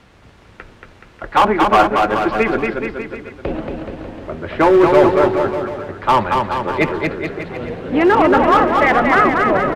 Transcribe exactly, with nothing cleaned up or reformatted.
Accounting department, Mister Stevens. When the show was over, the comments were interesting. You know, the boss said a mouthful.